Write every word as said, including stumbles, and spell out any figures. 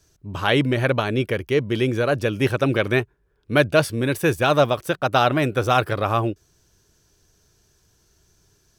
بھائی مہربانی کر کے بلنگ ذرا جلدی ختم کر دیں! میں دس منٹ سے زیادہ وقت سے قطار میں انتظار کر رہا ہوں۔